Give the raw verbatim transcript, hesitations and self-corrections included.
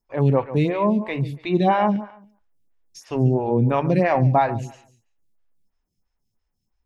europeo que inspira su nombre a un vals.